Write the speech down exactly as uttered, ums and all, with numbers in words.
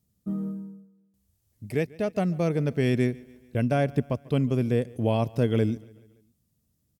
Greta തൺബർഗ് എന്ന പേര് രണ്ടായിരത്തി പത്തൊൻപതിലെ വാർത്തകളിൽ